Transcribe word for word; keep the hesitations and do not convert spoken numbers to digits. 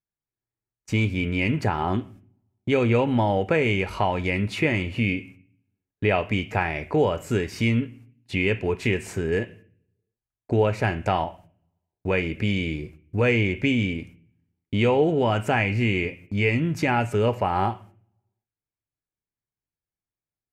今已年长，又有某辈好言劝喻，料必改过自新，绝不至此。郭善道：未必，未必，有我在日，严加责罚。